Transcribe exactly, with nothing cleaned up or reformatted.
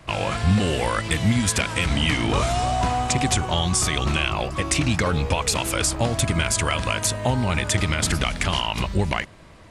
More at Muse dot M U. Tickets are on sale now at T D Garden Box Office, all Ticketmaster outlets, online at Ticketmaster dot com, or by